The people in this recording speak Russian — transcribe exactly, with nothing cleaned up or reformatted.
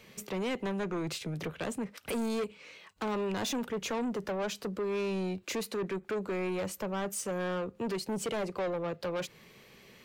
В стране это намного лучше, чем в двух разных. И эм, нашим ключом для того, чтобы чувствовать друг друга и оставаться, ну, то есть не терять голову от того, что